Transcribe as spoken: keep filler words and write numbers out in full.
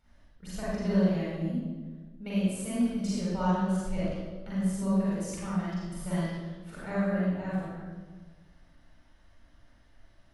Respectability, I mean, may it sink into the bottomless pit, and the smoke of its torment ascend forever and ever.